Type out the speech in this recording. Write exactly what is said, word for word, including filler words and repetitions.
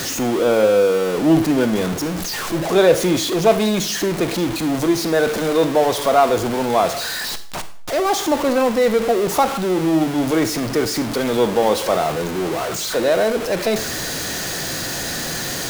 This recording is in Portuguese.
Isto, uh, ultimamente, o correr é fixe. Eu já vi isto escrito aqui, que o Veríssimo era treinador de bolas paradas do Bruno Lage. Eu acho que uma coisa não tem a ver com o facto do, do, do Veríssimo ter sido treinador de bolas paradas do Lage. Se calhar era a quem...